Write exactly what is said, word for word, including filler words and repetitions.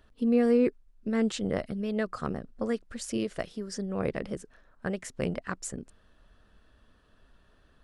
He merely mentioned it and made no comment, but Blake perceived that he was annoyed at his unexplained absence.